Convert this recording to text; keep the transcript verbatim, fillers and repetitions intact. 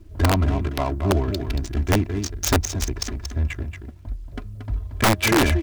dominated by wars against invaders since the sixteenth century. Patricia